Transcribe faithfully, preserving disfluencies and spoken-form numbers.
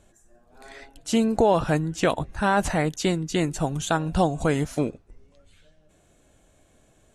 经过很久，她才渐渐从伤痛恢复